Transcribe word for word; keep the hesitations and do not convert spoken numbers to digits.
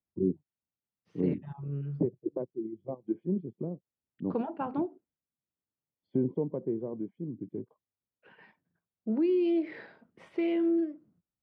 Oui, C'est, oui. hem C'est c'est pas tes genres de films, c'est cela? Non. Comment, pardon? Ce ne sont pas tes genres de films, peut-être? Oui, c'est, mmh